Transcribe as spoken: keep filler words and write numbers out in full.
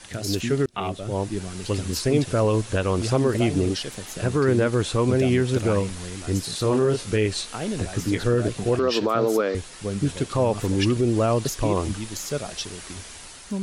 When the sugar cane swamp was the same fellow that on summer evenings, ever and ever so many years ago, in sonorous bass that could be heard a quarter of a mile away, used to call from Reuben Loud's pond.